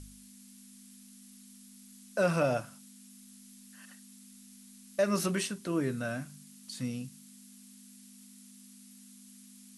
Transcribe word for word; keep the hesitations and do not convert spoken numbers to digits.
Aham. É, não substitui, né? Sim.